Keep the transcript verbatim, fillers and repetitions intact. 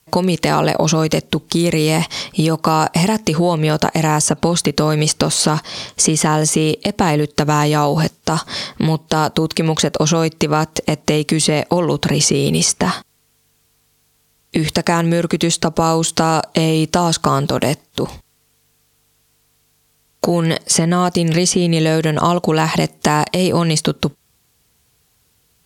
komitealle osoitettu kirje, joka herätti huomiota eräässä postitoimistossa, sisälsi epäilyttävää jauhetta, mutta tutkimukset osoittivat, ettei kyse ollut risiinistä. Yhtäkään myrkytystapausta ei taaskaan todettu. Kun senaatin risiinilöydön alkulähdettä ei onnistuttu